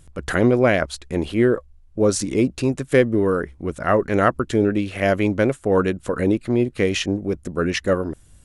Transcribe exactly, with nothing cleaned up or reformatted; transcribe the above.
But time elapsed, and here was the eighteenth of February without an opportunity having been afforded for any communication with the British government.